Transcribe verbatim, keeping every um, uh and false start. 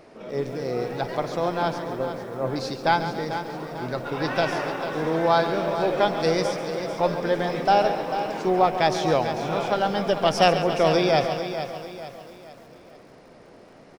Eh, las personas, los, los visitantes y los turistas uruguayos buscan que es complementar su vacación, no solamente pasar muchos días